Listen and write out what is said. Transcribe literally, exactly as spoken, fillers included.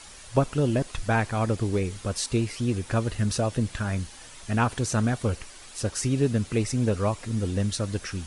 Butler leapt back out of the way, but Stacy recovered himself in time and after some effort succeeded in placing the rock in the limbs of the tree.